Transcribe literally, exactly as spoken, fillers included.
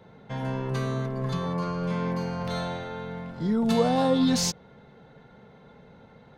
You wear your